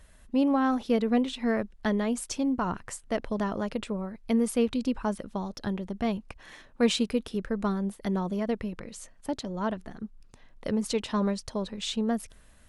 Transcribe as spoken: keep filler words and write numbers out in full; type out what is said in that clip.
Meanwhile, he had rented her a nice tin box that pulled out like a drawer in the safety deposit vault under the bank, where she could keep her bonds and all the other papers, such a lot of them, that Mister Chalmers told her she must keep.